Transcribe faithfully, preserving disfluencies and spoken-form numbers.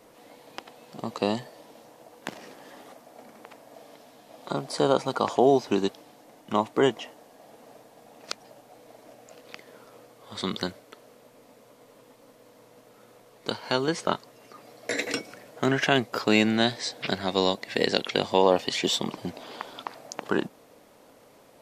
Okay. I'd say that's like a hole through the North Bridge. Or something. The hell is that? I'm gonna try and clean this and have a look if it is actually a hole or if it's just something. But it